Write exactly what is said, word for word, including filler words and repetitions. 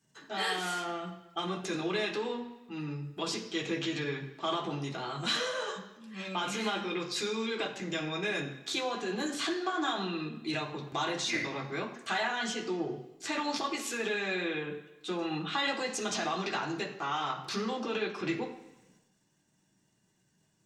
아, 아무튼 올해도 음, 멋있게 되기를 바라봅니다. 음. 마지막으로 줄 같은 경우는 키워드는 산만함이라고 말해주시더라고요. 다양한 시도 새로운 서비스를 좀 하려고 했지만 잘 마무리가 안 됐다. 블로그를 그리고